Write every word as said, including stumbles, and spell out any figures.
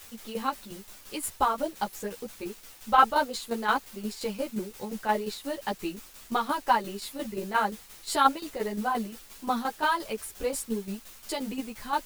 ਕਿਹਾ ਕਿ ਇਸ ਪਾਵਨ ਅਵਸਰ ਉੱਤੇ ਬਾਬਾ ਵਿਸ਼ਵਨਾਥ ਦੇ ਸ਼ਹਿਰ ਨੂੰ ਓਮਕਾਰੇਸ਼ਵਰ ਅਤੇ ਮਹਾਕਾਲੇਸ਼ਵਰ ਦੇ ਨਾਲ ਸ਼ਾਮਿਲ ਕਰਨ ਵਾਲੀ ਮਹਾਕਾਲ ਐਕਸਪ੍ਰੈਸ ਨੂੰ ਵੀ ਝੰਡੀ ਦਿਖਾ